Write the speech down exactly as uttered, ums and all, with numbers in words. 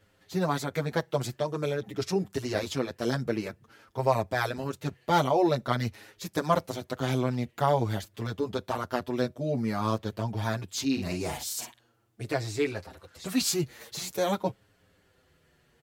Siinä vaiheessa kävin katsomassa, että onko meillä nyt niin sumpteliä isolle, että lämpöliä kovalla päälle. Mä muistin, että päällä ollenkaan, niin sitten Martta sanoi, että kun hänellä on niin kauheasti, tulee tuntuu, että alkaa tulleen kuumia aaltoja, että onko hän nyt siinä iässä. Mitä se sillä tarkoitti? No vissi, se sitten alkoi